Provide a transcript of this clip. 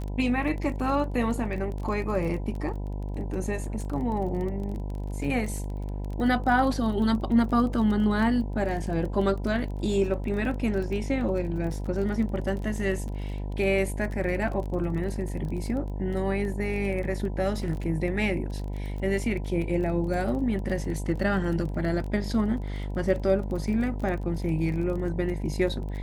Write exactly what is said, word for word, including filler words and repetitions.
Primero que todo tenemos también un código de ética. Entonces es como un... Sí, es una pausa, una, una pauta, un manual para saber cómo actuar. Y lo primero que nos dice, o de las cosas más importantes, es que esta carrera, o por lo menos el servicio, no es de resultados, sino que es de medios. Es decir, que el abogado, mientras esté trabajando para la persona, va a hacer todo lo posible para conseguir lo más beneficioso.